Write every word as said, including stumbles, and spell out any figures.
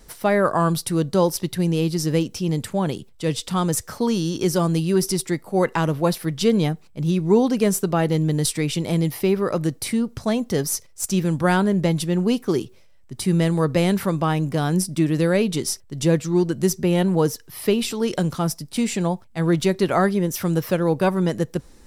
firearms to adults between the ages of eighteen and twenty. Judge Thomas Klee is on the U S District Court out of West Virginia, and he ruled against the Biden administration and in favor of the two plaintiffs, Stephen Brown and Benjamin Weakley. The two men were banned from buying guns due to their ages. The judge ruled that this ban was facially unconstitutional and rejected arguments from the federal government that the